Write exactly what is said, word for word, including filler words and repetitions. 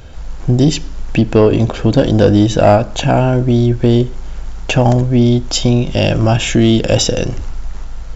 These People included in The list Are Chai Yee Wei Chong Tze Chien and Masuri S N